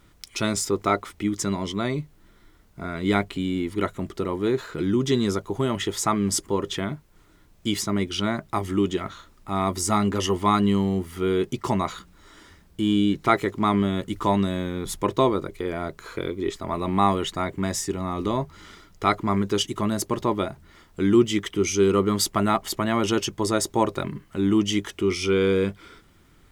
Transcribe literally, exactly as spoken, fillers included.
często tak w piłce nożnej, jak i w grach komputerowych, ludzie nie zakochują się w samym sporcie i w samej grze, a w ludziach, a w zaangażowaniu, w ikonach. I tak jak mamy ikony sportowe, takie jak gdzieś tam Adam Małysz, tak, Messi, Ronaldo, tak mamy też ikony sportowe. Ludzi, którzy robią wspania- wspaniałe rzeczy poza sportem. Ludzi, którzy